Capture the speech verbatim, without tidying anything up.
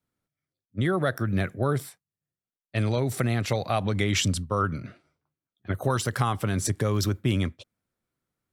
near record net worth, and low financial obligations burden. And of course, the confidence that goes with being employed.